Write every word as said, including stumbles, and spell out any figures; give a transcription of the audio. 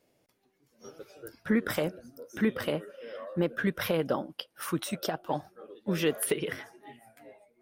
Plus près, plus près, mais plus près donc, foutu capon, où je tire.